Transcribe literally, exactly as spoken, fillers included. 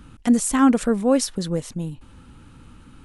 and the sound of her voice was with me.